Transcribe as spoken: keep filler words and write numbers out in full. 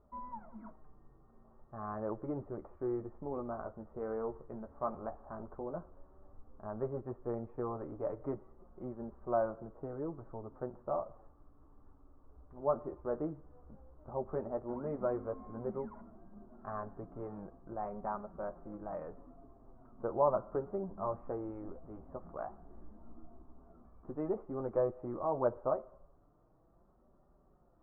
And it will begin to extrude a small amount of material in the front left hand corner, and this is just to ensure that you get a good even flow of material before the print starts. And once it's ready, the whole print head will move over to the middle and begin laying down the first few layers. But while that's printing, I'll show you the software. To do this, you want to go to our website,